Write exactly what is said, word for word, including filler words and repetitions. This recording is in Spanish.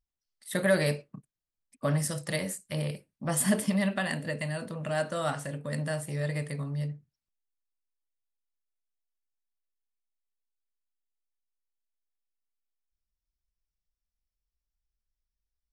Yo creo que con esos tres eh, vas a tener para entretenerte un rato, hacer cuentas y ver qué te conviene.